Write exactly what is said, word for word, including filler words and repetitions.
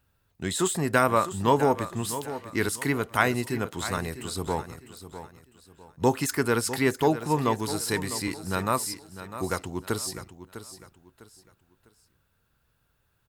Но Исус ни дава нова опитност и разкрива тайните на познанието за Бога. Бог иска да разкрие толкова много за себе си на нас, когато го търсим.